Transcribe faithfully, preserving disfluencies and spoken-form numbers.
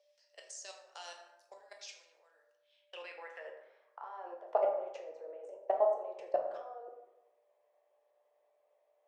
And so uh, order extra when you order. It'll be worth it. Um, the phytonutrients are amazing. balance of nature dot com.